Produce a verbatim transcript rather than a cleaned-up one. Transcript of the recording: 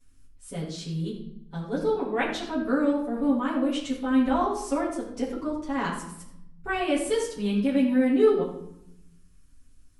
said she, "a little wretch of a girl for whom I wish to find all sorts of difficult tasks. Pray assist me in giving her a new one."